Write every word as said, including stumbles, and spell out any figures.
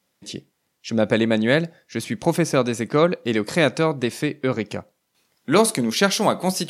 Je m'appelle Emmanuel, je suis professeur des écoles et le créateur d'Effet Eureka. Lorsque nous cherchons à constituer